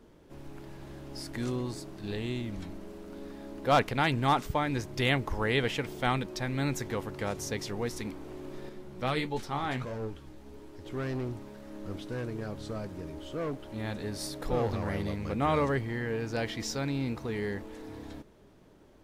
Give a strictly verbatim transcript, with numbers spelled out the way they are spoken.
Schools lame. God, can I not find this damn grave? I should have found it ten minutes ago, for God's sakes. You're wasting valuable time. It's cold. It's raining. I'm standing outside getting soaked. Yeah, it is cold oh, and raining, but not over here. It is actually sunny and clear.